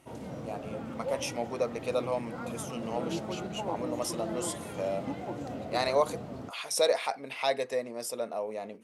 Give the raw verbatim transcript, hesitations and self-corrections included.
يعني ما كانش موجود قبل كده، اللي هو تحسه ان هو مش مش مش معمول له مثلا نسخ، آه، يعني واخد ح- سارق حق من حاجة تاني مثلا، او يعني